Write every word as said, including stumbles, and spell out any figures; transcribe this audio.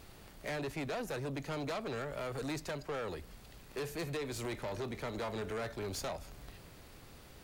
And if he does that, he'll become governor, uh, at least temporarily. If, if Davis is recalled, he'll become governor directly himself.